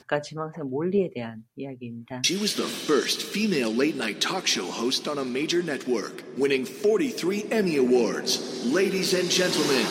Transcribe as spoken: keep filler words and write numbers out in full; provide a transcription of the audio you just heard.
작가 지망생 몰리에 대한 이야기입니다. She was the first female late-night talk show host on a major network, winning forty-three Emmy Awards. Ladies and gentlemen,